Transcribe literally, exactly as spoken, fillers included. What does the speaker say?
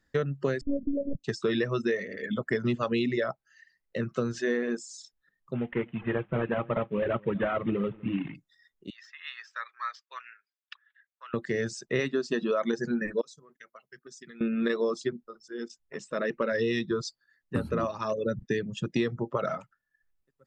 pues que estoy lejos de lo que es mi familia, entonces como que quisiera estar allá para poder apoyarlos y, y sí, estar más con, con lo que es ellos y ayudarles en el negocio, porque aparte pues tienen un negocio, entonces estar ahí para ellos, ya han Ujú. trabajado durante mucho tiempo para